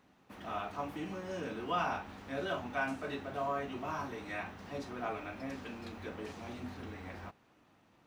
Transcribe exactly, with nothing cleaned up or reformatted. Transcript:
ทำฝีมือหรือว่าในเรื่องของการประดิษฐ์ประดอยอยู่บ้านอะไรเงี้ยให้ใช้เวลาเหล่านั้นให้เป็นเกิดประโยชน์มากยิ่งขึ้นอะไรเงี้ยครับ